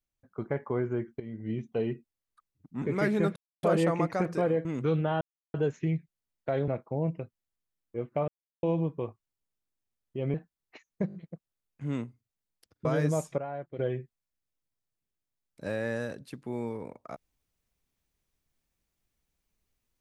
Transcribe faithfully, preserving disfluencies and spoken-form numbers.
Qualquer coisa aí que você invista aí. O que, que Imagina você tu faria? achar O que, uma que você carteira. faria Hum, do nada assim? Caiu na conta? Eu ficava bobo, pô. Ia me hum. comer numa Mas, praia por aí. é, tipo,